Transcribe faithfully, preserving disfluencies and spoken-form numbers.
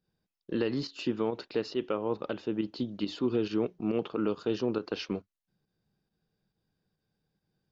La liste suivante, classée par ordre alphabétique des sous-régions, montre leurs régions d'attachement.